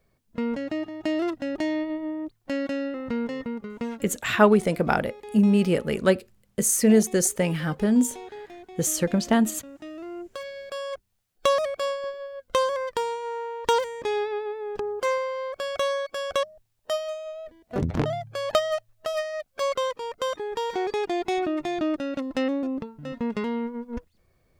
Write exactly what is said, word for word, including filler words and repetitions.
It's how we think about it immediately. Like, as soon as this thing happens, this circumstance,